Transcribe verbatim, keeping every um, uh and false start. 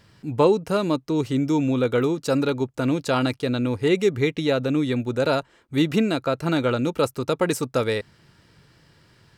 ಬೌದ್ಧ ಮತ್ತು ಹಿಂದೂ ಮೂಲಗಳು ಚಂದ್ರಗುಪ್ತನು ಚಾಣಕ್ಯನನ್ನು ಹೇಗೆ ಭೇಟಿಯಾದನು ಎಂಬುದರ ವಿಭಿನ್ನ ಕಥನಗಳನ್ನು ಪ್ರಸ್ತುತಪಡಿಸುತ್ತವೆ.